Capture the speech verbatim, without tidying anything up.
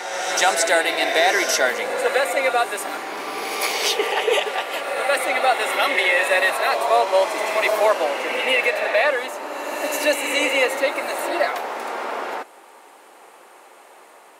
jump starting and battery charging. So the best thing about this the best thing about this Humvee is that it's not twelve volts, it's twenty-four volts. If you need to get to the batteries, it's just as easy as taking the seat out.